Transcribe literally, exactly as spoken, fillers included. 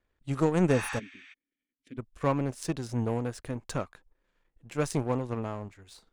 You go in there, Stumpy, to the prominent citizen known as Kentuck, addressing one of the loungers.